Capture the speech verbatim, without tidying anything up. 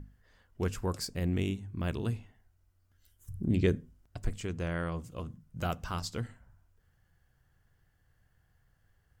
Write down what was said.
which works in me mightily. You get a picture there of, of that pastor.